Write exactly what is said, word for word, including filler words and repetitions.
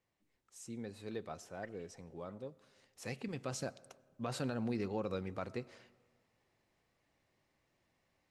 Sí, me suele pasar de vez en cuando. ¿Sabes qué me pasa? Va a sonar muy de gordo de mi parte,